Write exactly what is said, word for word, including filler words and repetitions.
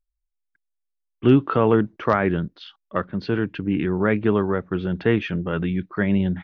Blue-colored tridents are considered to be irregular representation by the Ukrainian